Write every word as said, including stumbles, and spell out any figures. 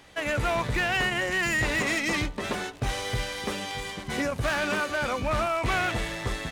It's okay. He'll find out that a woman